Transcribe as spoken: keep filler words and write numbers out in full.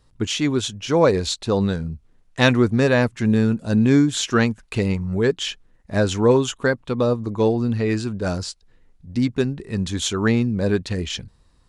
but she was joyous till noon. And with mid-afternoon a new strength came, which, as rose crept above the golden haze of dust, deepened into serene meditation.